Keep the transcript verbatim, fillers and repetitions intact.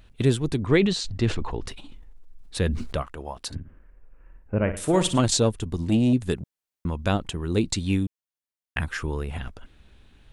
"It is with the greatest difficulty," said Doctor Watson, "that I force myself to believe that what I am about to relate to you actually happened."